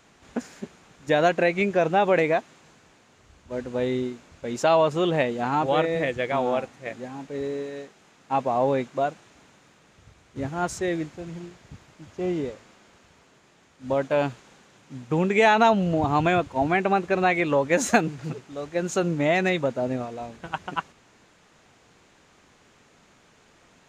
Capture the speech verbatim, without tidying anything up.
ज़्यादा ट्रैकिंग करना पड़ेगा, बट भाई पैसा वसूल है यहाँ पे, वर्थ है जगह, हाँ, वर्थ है। यहाँ पे आप आओ एक बार। यहाँ से विल्सन हिल पीछे ही है, बट ढूंढ के आना, हमें कमेंट मत करना कि लोकेशन लोकेशन मैं नहीं बताने वाला हूँ।